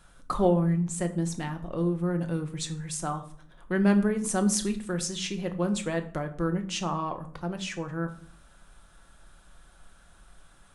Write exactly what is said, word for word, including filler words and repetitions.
"Corn," said Miss Mapp over and over to herself, remembering some sweet verses she had once read by Bernard Shaw or Clement Shorter.